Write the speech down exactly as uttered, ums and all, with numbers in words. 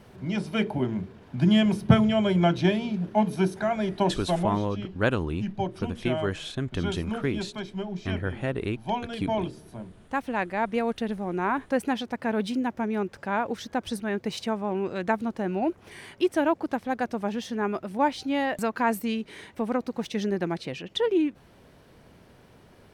Niezwykłym dniem spełnionej nadziei, odzyskanej tożsamości i poczucia, że znów jesteśmy u siebie, w wolnej Polsce. Ta flaga biało-czerwona to jest nasza taka rodzinna pamiątka, uszyta przez moją teściową dawno temu. I co roku ta flaga towarzyszy nam właśnie z okazji powrotu Kościerzyny do macierzy, czyli